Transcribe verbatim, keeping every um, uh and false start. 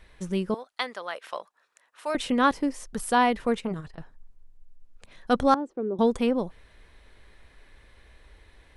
legal and delightful. Fortunatus beside Fortunata. Applause from the whole table.